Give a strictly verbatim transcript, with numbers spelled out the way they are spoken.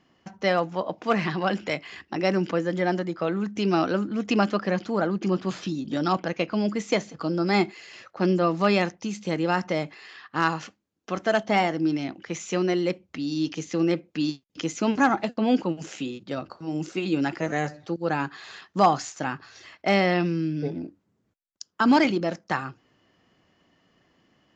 Te oppo oppure a volte, magari un po' esagerando, dico l'ultimo l'u l'ultima tua creatura, l'ultimo tuo figlio, no, perché comunque sia, secondo me, quando voi artisti arrivate a f portare a termine, che sia un L P, che sia un E P, che sia un brano, è comunque un figlio, come un figlio, una creatura vostra. Sì. Ehm, Amore e libertà